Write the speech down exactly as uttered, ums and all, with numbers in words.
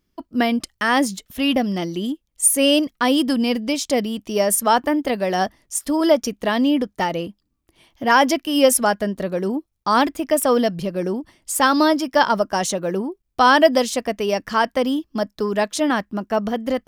Development asked ಫ್ರೀಡಂನಲ್ಲಿ, Sen ಐದು ನಿರ್ದಿಷ್ಟ ರೀತಿಯ ಸ್ವಾತಂತ್ರ್ಯಗಳ ಸ್ಥೂಲಚಿತ್ರ ನೀಡುತ್ತಾರೆ: ರಾಜಕೀಯ ಸ್ವಾತಂತ್ರ್ಯಗಳು, ಆರ್ಥಿಕ ಸೌಲಭ್ಯಗಳು, ಸಾಮಾಜಿಕ ಅವಕಾಶಗಳು, ಪಾರದರ್ಶಕತೆಯ ಖಾತರಿ ಮತ್ತು ರಕ್ಷಣಾತ್ಮಕ ಭದ್ರತೆ.